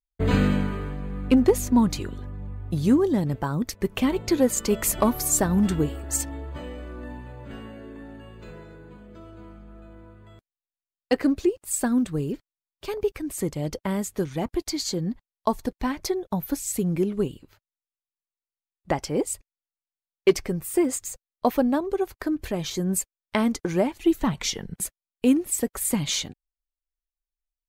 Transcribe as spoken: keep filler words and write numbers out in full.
In this module, you will learn about the characteristics of sound waves. A complete sound wave can be considered as the repetition of the pattern of a single wave. That is, it consists of a number of compressions and rarefactions in succession.